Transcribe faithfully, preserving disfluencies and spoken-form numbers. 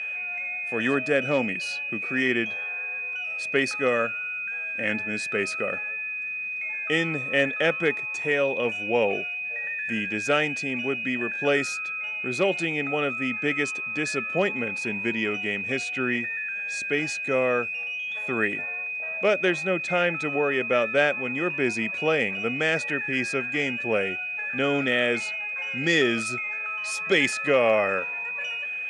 for your dead homies who created Spacegar and Miz Spacegar. In an epic tale of woe, the design team would be replaced, resulting in one of the biggest disappointments in video game history, Spacegar three. But there's no time to worry about that when you're busy playing the masterpiece of gameplay known as Miz Spacegar.